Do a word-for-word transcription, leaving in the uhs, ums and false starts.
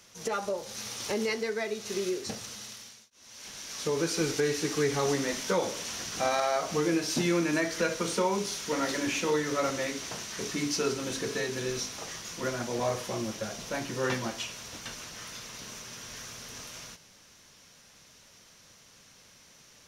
double, and then they're ready to be used. So this is basically how we make dough. Uh, we're going to see you in the next episodes when I'm going to show you how to make the pizzas, the miscatedres. We're going to have a lot of fun with that. Thank you very much.